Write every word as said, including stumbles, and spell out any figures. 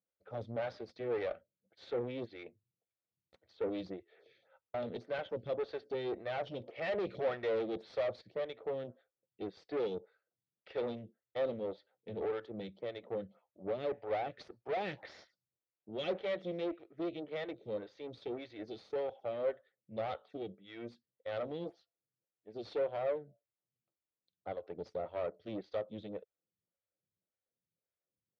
cause mass hysteria. It's so easy. It's so easy. Um, it's National Publicist Day, National Candy Corn Day, which sucks. Candy corn is still killing animals in order to make candy corn. Why, Brax? Brax! Why can't you make vegan candy corn? It seems so easy. Is it so hard not to abuse animals? Is it so hard? I don't think it's that hard. Please stop using it.